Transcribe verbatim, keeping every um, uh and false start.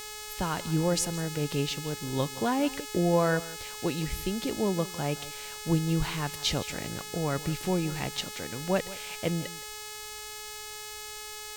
thought your summer vacation would look like, or what you think it will look like when you have children or before you had children. What and